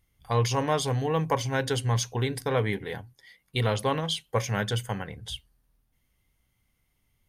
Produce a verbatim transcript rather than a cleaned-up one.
Els homes emulen personatges masculins de la Bíblia, i les dones, personatges femenins.